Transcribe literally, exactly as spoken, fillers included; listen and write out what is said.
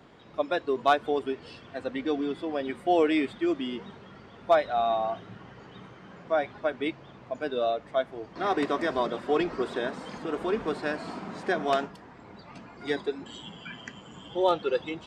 compared to bifolds, which has a bigger wheel. So when you fold already, you still be quite uh quite quite big compared to a trifold. Now I'll be talking about the folding process. So the folding process, step one, you have to hold on to the hinge